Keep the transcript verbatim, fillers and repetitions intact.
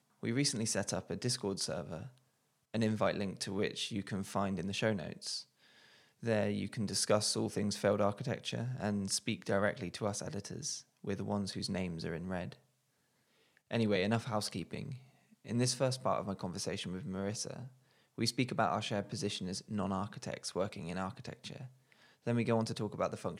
We recently set up a Discord server, an invite link to which you can find in the show notes. There you can discuss all things failed architecture and speak directly to us editors. We're the ones whose names are in red. Anyway, enough housekeeping. In this first part of my conversation with Marissa, we speak about our shared position as non-architects working in architecture. Then we go on to talk about the functionality